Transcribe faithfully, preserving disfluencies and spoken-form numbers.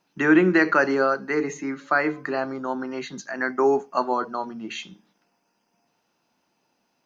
During their career, they received five Grammy nominations and a Dove Award nomination.